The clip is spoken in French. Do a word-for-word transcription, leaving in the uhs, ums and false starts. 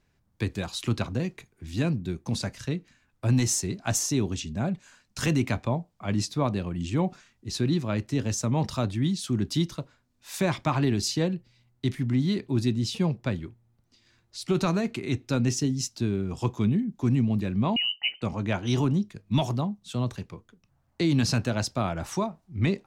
Peter Sloterdijk vient de consacrer un essai assez original, très décapant, à l'histoire des religions, et ce livre a été récemment traduit sous le titre « Faire parler le ciel » et publié aux éditions Payot. Sloterdijk est un essayiste reconnu, connu mondialement, d'un regard ironique, mordant sur notre époque. Et il ne s'intéresse pas à la foi, mais